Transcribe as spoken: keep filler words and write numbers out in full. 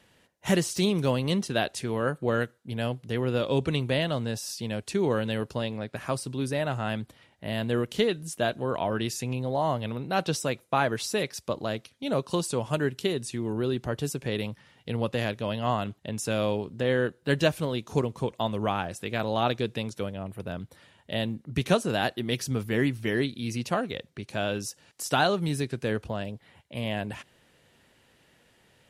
head of steam going into that tour where, you know, they were the opening band on this, you know, tour, and they were playing like the House of Blues Anaheim, and there were kids that were already singing along, and not just like five or six, but like, you know, close to a hundred kids who were really participating in what they had going on. And so they're, they're definitely quote unquote on the rise. They got a lot of good things going on for them. And because of that, it makes them a very, very easy target, because style of music that they're playing and